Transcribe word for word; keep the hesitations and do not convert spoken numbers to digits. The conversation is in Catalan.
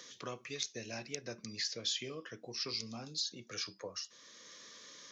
pròpies de l'Àrea d'Administració, Recursos Humans i Pressupost.